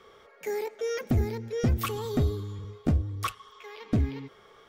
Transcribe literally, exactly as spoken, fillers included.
Good up in my, good up in my day.